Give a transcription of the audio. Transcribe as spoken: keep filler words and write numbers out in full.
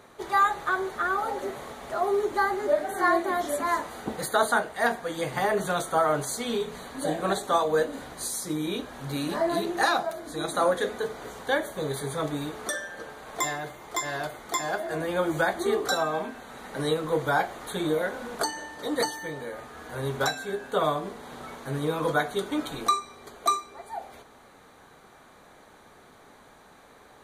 Um, I want to only gonna start on F. It starts on F, but your hand is gonna start on C. So you're gonna start with C, D, E, F. So you're gonna start with your th third finger. So it's gonna be F, F, F, and then you're gonna be back to your thumb, and then you're gonna go back to your index finger, and then you're back to your thumb, and then you're gonna go back to your pinky.